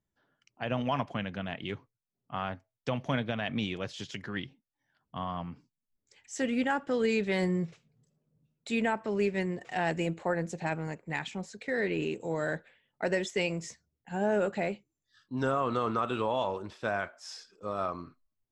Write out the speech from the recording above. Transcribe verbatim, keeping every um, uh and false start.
I don't want to point a gun at you. Uh, don't point a gun at me. Let's just agree. Um, so do you not believe in, do you not believe in uh, the importance of having like national security, or are those things? Oh, okay. No, no, not at all. In fact, um,